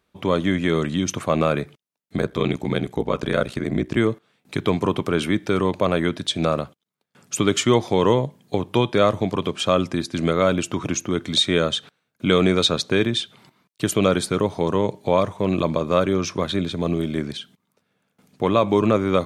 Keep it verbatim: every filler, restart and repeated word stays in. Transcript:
του Αγίου Γεωργίου στο Φανάρι, με τον Οικουμενικό Πατριάρχη Δημήτριο και τον πρωτοπρεσβύτερο Παναγιώτη Τσινάρα. Στο δεξιό χορό, ο τότε άρχον πρωτοψάλτης της Μεγάλης του Χριστού Εκκλησίας Λεωνίδας Αστέρης και στον αριστερό χορό ο άρχον λαμπαδάριος Βασίλης Εμμανουηλίδης. Πολλά μπορούν να διδαχθούν